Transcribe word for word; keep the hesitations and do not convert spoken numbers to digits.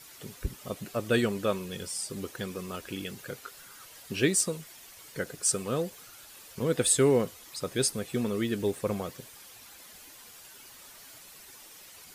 отдаем данные с бэкэнда на клиент как JSON, как икс эм эл. Но это все, соответственно, human readable форматы.